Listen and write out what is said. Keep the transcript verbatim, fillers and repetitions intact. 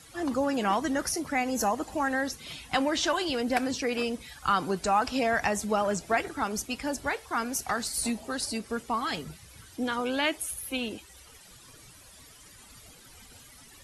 I'm going in all the nooks and crannies, all the corners, and we're showing you and demonstrating um, with dog hair as well as breadcrumbs, because breadcrumbs are super, super fine. Now let's see.